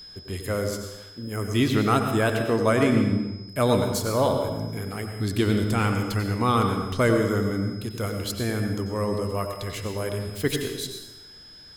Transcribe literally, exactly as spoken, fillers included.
Because, you know, these were not theatrical lighting elements at all. And, and I was given the time to turn them on and play with them and get to understand the world of architectural lighting fixtures.